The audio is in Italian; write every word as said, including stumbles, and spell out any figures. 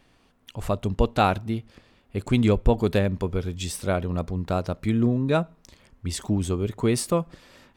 Ho fatto un po' tardi e quindi ho poco tempo per registrare una puntata più lunga, mi scuso per questo.